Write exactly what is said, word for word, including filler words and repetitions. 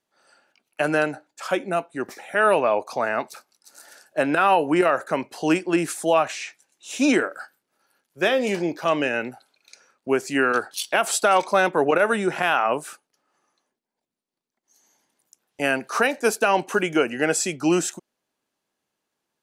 and then tighten up your parallel clamp. And now we are completely flush here. Then you can come in with your F-style clamp or whatever you have and crank this down pretty good. You're gonna see glue squeeze.